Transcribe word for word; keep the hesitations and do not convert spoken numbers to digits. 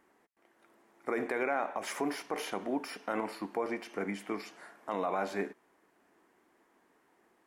Reintegrar els fons percebuts en els supòsits previstos en la base